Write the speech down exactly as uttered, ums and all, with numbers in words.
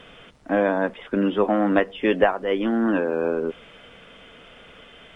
euh, puisque nous aurons Mathieu Dardaillon euh,